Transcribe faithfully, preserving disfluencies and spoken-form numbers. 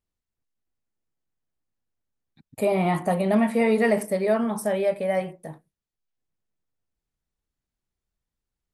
Que hasta que no me fui a vivir al exterior no sabía que era adicta.